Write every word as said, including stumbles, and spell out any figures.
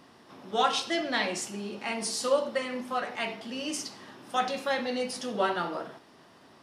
Wash them nicely and soak them for at least forty-five minutes to one hour.